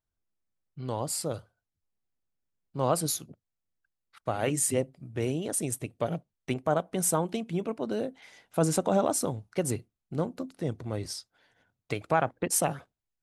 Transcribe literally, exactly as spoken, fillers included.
Nossa, nossa, isso faz, é bem assim, você tem que parar, tem que parar pra pensar um tempinho pra poder fazer essa correlação. Quer dizer, não tanto tempo, mas tem que parar pra pensar.